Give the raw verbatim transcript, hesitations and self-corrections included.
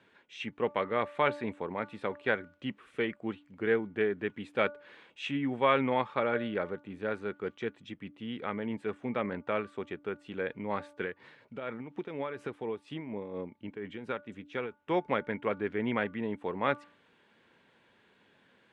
și propaga false informații sau chiar deepfake-uri greu de depistat. Și Yuval Noah Harari avertizează că ChatGPT amenință fundamental societățile noastre. Dar nu putem oare să folosim uh, inteligența artificială tocmai pentru a deveni mai bine informați?